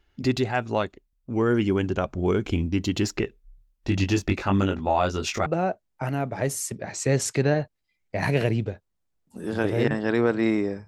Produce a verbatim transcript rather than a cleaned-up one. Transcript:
Did you have like, wherever you ended up working, did you just get, did you just become an advisor straight? ده انا بحس باحساس كده، يعني حاجه غريبه. غ- فاهم؟ يعني غريبة ليه؟